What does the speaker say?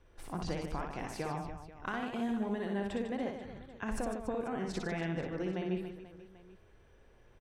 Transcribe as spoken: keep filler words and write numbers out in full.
On today's podcast, y'all, I am woman enough to admit it. I saw a quote on Instagram that really made me